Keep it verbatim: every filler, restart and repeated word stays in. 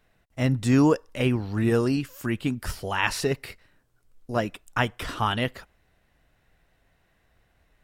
and do a really freaking classic, like iconic